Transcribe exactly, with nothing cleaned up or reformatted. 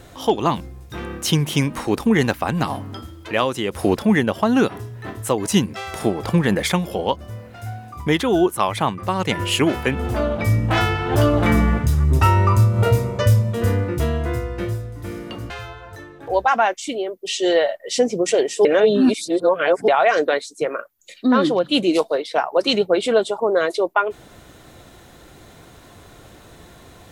后浪，倾听普通人的烦恼，了解普通人的欢乐，走进普通人的生活。每周五早上八点十五分。我爸爸去年不是身体不是很舒服，然后一许从还要疗养一段时间嘛。当时我弟弟就回去了，我弟弟回去了之后呢，就帮